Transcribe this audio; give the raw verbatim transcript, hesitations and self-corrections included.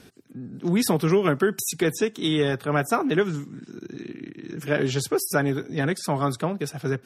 oui, sont toujours un peu psychotiques et euh, traumatisantes, mais là, vous, euh, je sais pas si il y en a qui se sont rendus compte que ça faisait